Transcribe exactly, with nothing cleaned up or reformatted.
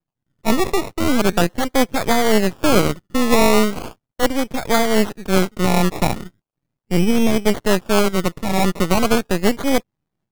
And this is spearheaded by Temple Tutwiler the third, who was Edward Tutwiler's great-grandson. And he made this sword with a plan to renovate the Ridgely